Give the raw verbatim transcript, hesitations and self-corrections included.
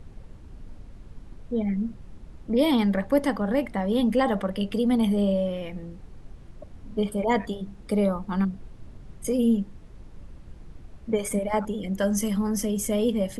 Bien. Bien, respuesta correcta, bien, claro, porque crímenes de, de Cerati, creo, ¿o no? Sí, de Cerati, entonces once y seis de